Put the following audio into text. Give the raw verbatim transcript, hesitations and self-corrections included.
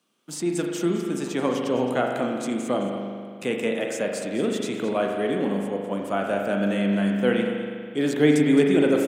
Seeds of Truth, this is your host Joel Craft coming to you from K K X X Studios, Chico Life Radio, one oh four point five F M and A M nine thirty. It is great to be with you. Another